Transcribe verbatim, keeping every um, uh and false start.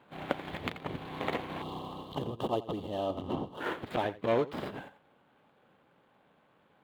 It looks like we have five votes.